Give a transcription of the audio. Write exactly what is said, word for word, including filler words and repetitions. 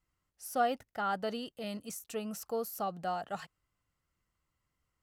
Saeed Qadri and स्ट्रिङ्सको शब्द रह